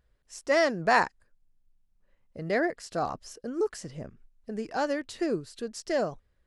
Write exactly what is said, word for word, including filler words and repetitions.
Stand back!" And Eric stops and looks at him, and the other too stood still.